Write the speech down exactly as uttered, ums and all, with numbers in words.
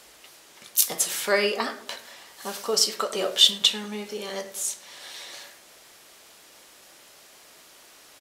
It's a free app. Of course, you've got the option to remove the ads.